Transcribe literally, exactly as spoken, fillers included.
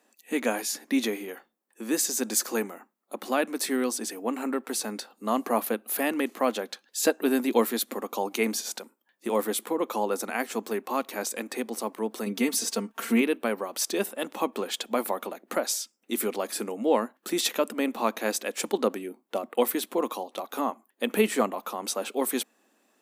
Hey guys, D J here. This is a disclaimer. Applied Materials is a one hundred percent non-profit, fan-made project set within the Orpheus Protocol game system. The Orpheus Protocol is an actual play podcast and tabletop role-playing game system created by Rob Stith and published by Varkalek Press. If you would like to know more, please check out the main podcast at w w w dot orpheus protocol dot com and patreon dot com slash orpheus